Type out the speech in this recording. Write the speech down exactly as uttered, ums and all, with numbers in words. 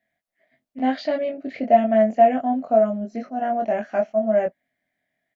نقشم این بود که در منظر عام کارآموزی کنم و در خفا مربی